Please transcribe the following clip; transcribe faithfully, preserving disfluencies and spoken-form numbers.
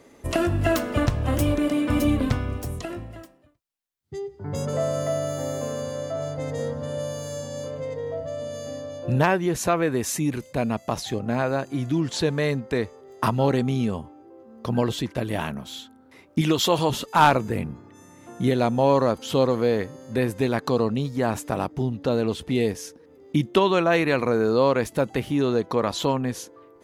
Nadie sabe decir tan apasionada y dulcemente «amore mío» como los italianos. Y los ojos arden, y el amor absorbe desde la coronilla hasta la punta de los pies, y todo el aire alrededor está tejido de corazones